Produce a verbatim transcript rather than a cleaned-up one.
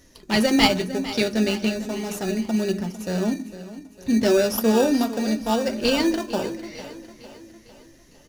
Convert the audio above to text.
Mas é médio, porque eu também tenho formação em comunicação. Então, eu sou uma comunicóloga e antropóloga.